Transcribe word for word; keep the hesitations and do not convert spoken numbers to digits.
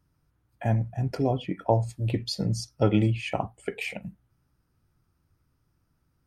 An anthology of Gibson's early short fiction.